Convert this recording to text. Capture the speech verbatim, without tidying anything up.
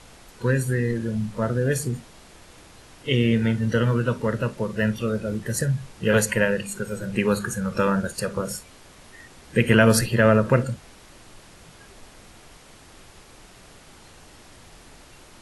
después de, de un par de veces, eh, me intentaron abrir la puerta por dentro de la habitación. Ya ves que era de las casas antiguas que se notaban las chapas de qué lado se giraba la puerta.